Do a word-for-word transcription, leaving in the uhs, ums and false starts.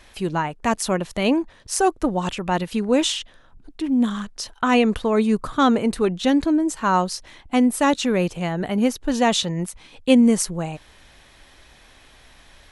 if you like, that sort of thing. Soak the water butt if you wish. But do not, I implore you, come into a gentleman's house and saturate him and his possessions in this way.